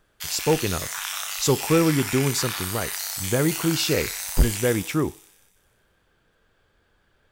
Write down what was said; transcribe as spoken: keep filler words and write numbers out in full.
spoken of. So clearly you're doing something right. Very cliche, but it's very true.